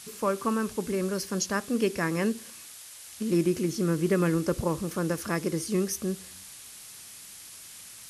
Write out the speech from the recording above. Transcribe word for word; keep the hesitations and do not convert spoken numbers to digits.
vollkommen problemlos vonstatten gegangen, lediglich immer wieder mal unterbrochen von der Frage des Jüngsten: